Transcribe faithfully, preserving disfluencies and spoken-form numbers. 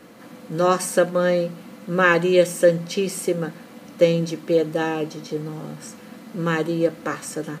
Nossa Mãe, Maria Santíssima, tende piedade de nós. Maria passa na